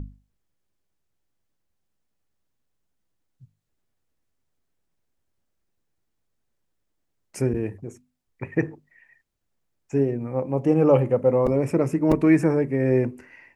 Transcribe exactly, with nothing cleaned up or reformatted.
Sí, es- sí, no, no tiene lógica, pero debe ser así como tú dices de que